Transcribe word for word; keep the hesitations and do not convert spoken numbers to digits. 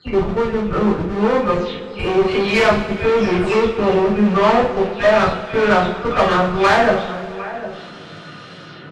Le gros de l'aube et essayer un petit peu de jouer sur le ruban pour faire un peu, un peu comme un voile.